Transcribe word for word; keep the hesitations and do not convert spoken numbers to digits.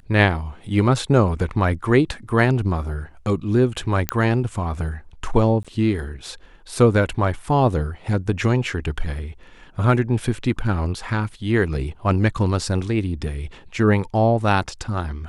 Now, you must know that my great-grandmother outlived my grandfather twelve years, so that my father had the jointure to pay, a hundred and fifty pounds half-yearly on Michaelmas and Lady Day, during all that time.